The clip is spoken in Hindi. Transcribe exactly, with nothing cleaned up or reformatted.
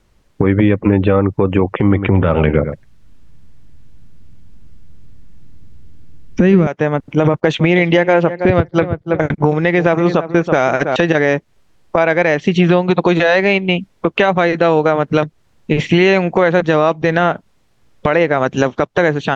कोई भी अपने जान को जोखिम में क्यों डालेगा। सही बात है। मतलब अब कश्मीर इंडिया का सबसे मतलब घूमने के हिसाब से तो सबसे सा- अच्छी जगह है। पर अगर ऐसी चीजें होंगी तो कोई जाएगा ही नहीं, तो क्या फायदा होगा मतलब। इसलिए उनको ऐसा जवाब देना पड़ेगा। मतलब कब तक ऐसे